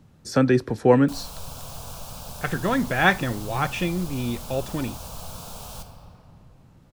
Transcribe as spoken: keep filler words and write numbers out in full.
Sunday's performance. After going back and watching the all twenty